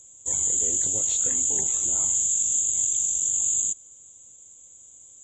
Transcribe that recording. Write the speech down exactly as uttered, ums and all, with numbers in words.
We're going to watch them both now.